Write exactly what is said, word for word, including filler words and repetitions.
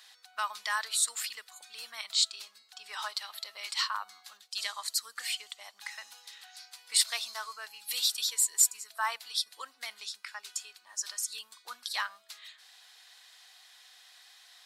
warum dadurch so viele Probleme entstehen, die wir heute auf der Welt haben und die darauf zurückgeführt werden können. Wir sprechen darüber, wie wichtig es ist, diese weiblichen und männlichen Qualitäten, also das Yin und Yang,